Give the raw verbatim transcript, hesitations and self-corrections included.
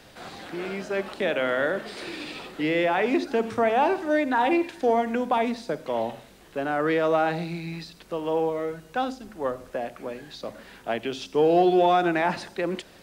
He's a kidder. Yeah, I used to pray every night for a new bicycle. Then I realized the Lord doesn't work that way, so I just stole one and asked him to